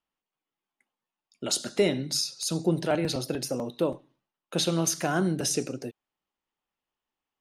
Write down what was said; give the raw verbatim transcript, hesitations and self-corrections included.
Les patents són contràries als drets de l'autor, que són els que han de ser protegits.